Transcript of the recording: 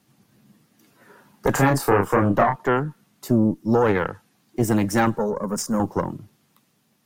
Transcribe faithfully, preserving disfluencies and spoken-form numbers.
The transfer from doctor to lawyer is an example of a snow clone.